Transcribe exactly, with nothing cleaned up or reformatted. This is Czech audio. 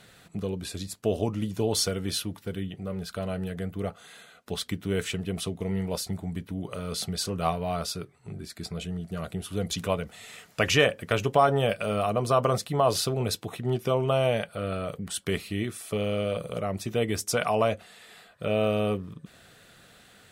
dalo by se říct, pohodlí toho servisu, který nám Městská nájemní agentura poskytuje všem těm soukromým vlastníkům bytů, e, smysl dává. Já se vždycky snažím mít nějakým způsobem příkladem. Takže každopádně Adam Zábranský má za sebou nespochybnitelné e, úspěchy v e, rámci té gesce, ale e,